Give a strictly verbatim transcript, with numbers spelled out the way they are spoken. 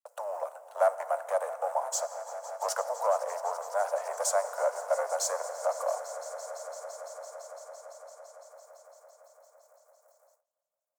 Tuulan lämpimän käden omaansa, koska kukaan ei voinut nähdä heitä sänkyä ympäröivän sermin takaa.